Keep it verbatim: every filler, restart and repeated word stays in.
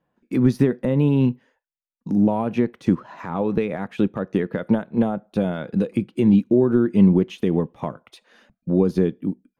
was there any logic to how they actually parked the aircraft? Not not uh, the, in the order in which they were parked. Was it